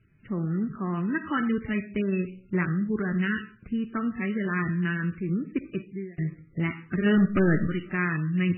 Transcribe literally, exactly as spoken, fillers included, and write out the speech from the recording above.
ถงของนครนิวไทเปหลังบูรณะที่ต้องใช้เวลานานถึงสิบเอ็ดเดือนและเริ่มเปิดบริการใน